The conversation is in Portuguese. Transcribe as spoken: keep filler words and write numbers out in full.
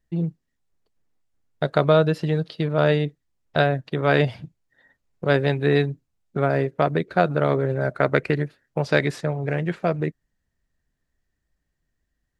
e acaba decidindo que vai, é, que vai, vai vender, vai fabricar drogas, né? Acaba que ele consegue ser um grande fabricante.